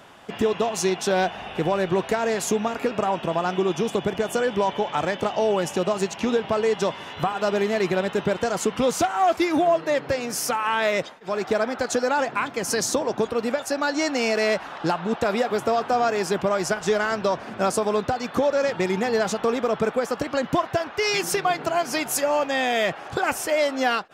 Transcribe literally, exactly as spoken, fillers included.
Teodosic che vuole bloccare su Markel Brown, trova l'angolo giusto per piazzare il blocco, arretra Owens, Teodosic chiude il palleggio, va da Bellinelli che la mette per terra su close out, he won it inside, vuole chiaramente accelerare anche se solo contro diverse maglie nere, la butta via questa volta Varese, però esagerando nella sua volontà di correre. Bellinelli è lasciato libero per questa tripla importantissima in transizione, la segna.